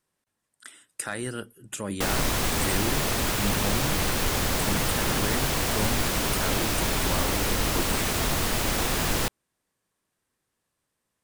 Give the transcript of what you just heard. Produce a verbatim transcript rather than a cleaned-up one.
Ceir droiar fyw ynghlwm Cwm Cerwyn rhwng Cerrig Gwawr a Bwdin.